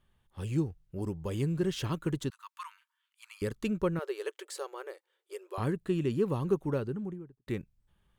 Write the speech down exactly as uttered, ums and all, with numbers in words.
ஐயோ! ஒரு பயங்கர ஷாக் அடிச்சதுக்கு அப்புறம் இனி எர்த்திங் பண்ணாத எலெக்ட்ரிக் சாமான என் வாழ்க்கையிலேயே வாங்கக் கூடாதுன்னு முடிவெடுத்துட்டேன்.